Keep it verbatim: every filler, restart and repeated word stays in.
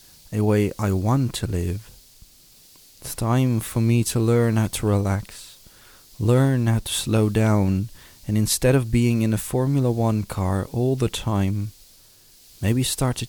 a way I want to live. It's time for me to learn how to relax, learn how to slow down, and instead of being in a Formula One car all the time, maybe start to